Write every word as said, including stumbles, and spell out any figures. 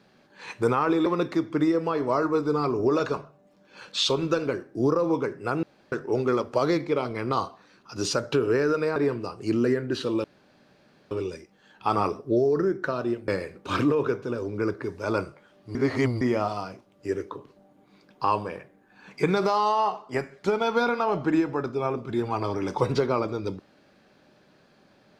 இந்த நாளில் அவனுக்கு பிரியமாய் வாழ்வதனால் உலகம், சொந்தங்கள், உறவுகள், நண்பர்கள் உங்களை பகைக்கிறாங்கன்னா அது சற்று வேதனையாரியம்தான், இல்லை என்று சொல்லவில்லை. ஆனால் ஒரு காரியம், பரலோகத்தில் உங்களுக்கு பலன் மிகுதியாய் இருக்கும். ஆமென். என்னதான் எத்தனை பேரை நம்ம பிரியப்படுத்தினாலும் பிரியமானவர்களை கொஞ்ச காலம் இந்த